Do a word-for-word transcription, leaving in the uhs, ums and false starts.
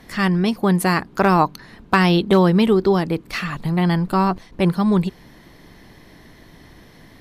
คันไม่ควรจะกรอกไปโดยไม่รู้ตัวเด็ดขาดดังนั้นก็เป็นข้อมูลที่